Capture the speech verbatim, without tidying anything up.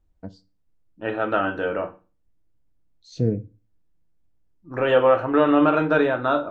Es- Exactamente, bro. Sí. Rollo, por ejemplo, no me rentaría nada.